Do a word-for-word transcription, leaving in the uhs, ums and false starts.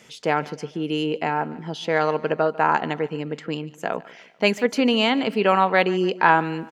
down to Tahiti. Um, he'll share a little bit about that and everything in between. So thanks for tuning in. If you don't already um,